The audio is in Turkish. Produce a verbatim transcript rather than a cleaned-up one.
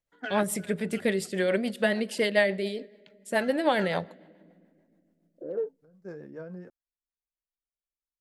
Ansiklopedi karıştırıyorum. Hiç benlik şeyler değil. Sende ne var ne yok? Ben de yani